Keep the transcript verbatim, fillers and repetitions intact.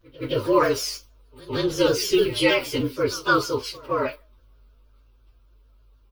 A divorce, Lizzo sued Jackson for spousal support.